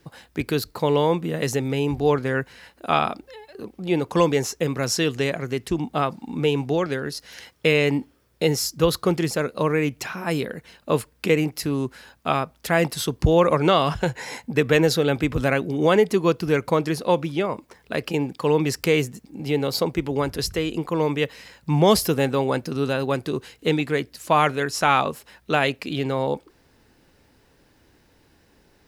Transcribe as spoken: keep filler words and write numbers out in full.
because Colombia is the main border. Uh, you know, Colombia and Brazil, they are the two uh, main borders, and and those countries are already tired of getting to, uh, trying to support or not the Venezuelan people that are wanting to go to their countries or beyond. Like in Colombia's case, you know, some people want to stay in Colombia. Most of them don't want to do that, want to immigrate farther south, like, you know,